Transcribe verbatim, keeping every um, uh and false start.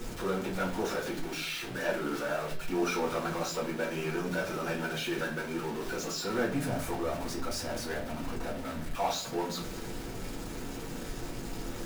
Tulajdonképpen profetikus erővel jósolta meg azt, amiben élünk, tehát ez a negyvenes években íródott ez a szöveg. Mivel foglalkozik a szerző ebben a kötetben? Azt vonz.